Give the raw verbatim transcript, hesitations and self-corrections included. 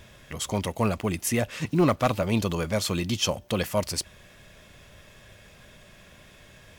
lo scontro con la polizia in un appartamento dove verso le diciotto le forze